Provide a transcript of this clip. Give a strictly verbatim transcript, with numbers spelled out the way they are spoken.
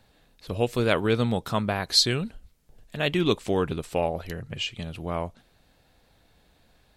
So hopefully that rhythm will come back soon. And I do look forward to the fall here in Michigan as well.